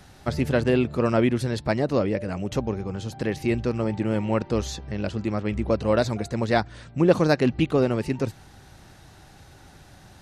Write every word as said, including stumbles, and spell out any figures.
Las cifras del coronavirus en España todavía queda mucho, porque con esos trescientos noventa y nueve muertos en las últimas veinticuatro horas, aunque estemos ya muy lejos de aquel pico de novecientos